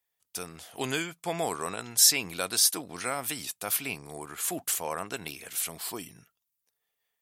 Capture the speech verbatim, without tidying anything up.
och nu på morgonen singlade stora vita flingor fortfarande ner från skyn.